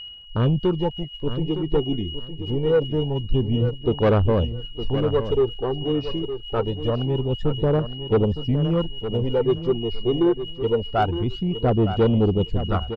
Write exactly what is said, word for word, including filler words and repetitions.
আন্তর্জাতিক প্রতিযোগিতাগুলি জুনিয়রদের মধ্যে বিভক্ত করা হয় ষোলো বছরের কম বয়সী তাদের জন্মের বছর দ্বারা এবং সিনিয়র মহিলাদের জন্য ষোলো এবং তার বেশি তাদের জন্মের বছর দ্বারা।